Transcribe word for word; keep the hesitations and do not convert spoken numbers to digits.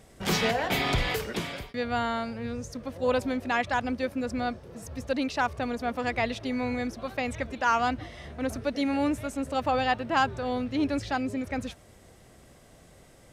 Wir waren super froh, dass wir im Finale starten haben dürfen, dass wir es bis dorthin geschafft haben und es war einfach eine geile Stimmung. Wir haben super Fans gehabt, die da waren und ein super Team um uns, das uns darauf vorbereitet hat und die hinter uns gestanden sind das ganze Spiel.